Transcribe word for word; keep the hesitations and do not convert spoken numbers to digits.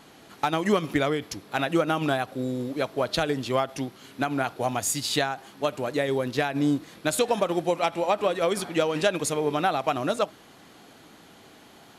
Anaujua mpira wetu, anajua namna ya ku, ya kuwa challenge watu, namna ya kuhamasisha watu wajae uwanjani. Na sio kwamba watu watu hawezi kuja uwanjani kwa sababu Manara, hapana. Unaweza